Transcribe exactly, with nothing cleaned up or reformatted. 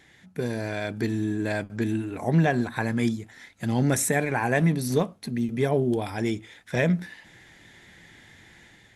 ب- بال بالعملة العالمية. يعني هم السعر العالمي بالظبط بيبيعوا عليه، فاهم؟